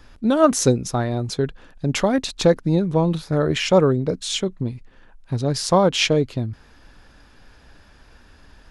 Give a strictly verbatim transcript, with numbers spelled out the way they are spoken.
"Nonsense," I answered, and tried to check the involuntary shuddering that shook me, as I saw it shake him.